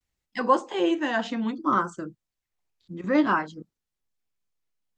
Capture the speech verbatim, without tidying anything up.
Eu gostei, velho. Achei muito massa. De verdade.